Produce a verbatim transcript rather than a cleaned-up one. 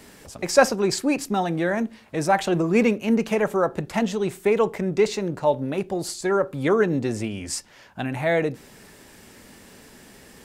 Excessively sweet-smelling urine is actually the leading indicator for a potentially fatal condition called maple syrup urine disease, an inherited